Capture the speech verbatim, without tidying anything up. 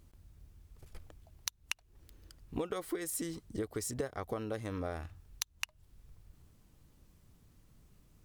Modɔfo esi yɛ Kwesida Akɔndɔ Hembaa.